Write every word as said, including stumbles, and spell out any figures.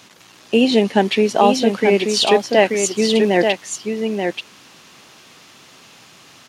Asian countries also Asian created strip decks using their decks using their